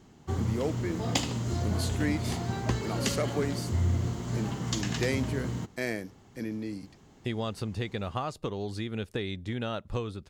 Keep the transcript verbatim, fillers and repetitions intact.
in the open, in the streets, in our subways, in, in danger, and, and in need. He wants them taken to hospitals even if they do not pose a threat.